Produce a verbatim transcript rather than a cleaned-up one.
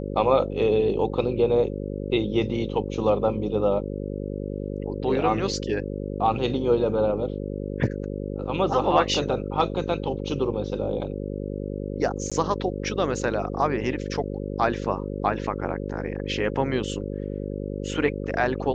Ama e, Okan'ın gene e, yediği topçulardan biri daha. E, Doyuramıyoruz An- ki. Angelinho ile beraber. Ama Zaha Ama bak hakikaten şimdi. hakikaten topçudur mesela yani. Ya Zaha topçu da mesela. Abi herif çok alfa. Alfa karakter yani. Şey yapamıyorsun. Sürekli el kol